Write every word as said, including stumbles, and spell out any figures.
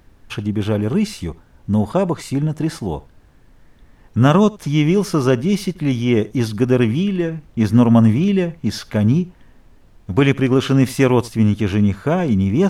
Лошади бежали рысью, на ухабах сильно трясло. Народ явился за десять лье из Гадервиля, из Норманвиля, из Кани. Были приглашены все родственники жениха и невесты.